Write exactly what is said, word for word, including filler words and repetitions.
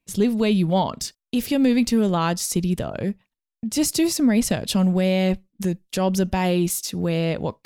live where you want. If you're moving to a large city though, just do some research on where the jobs are based, where what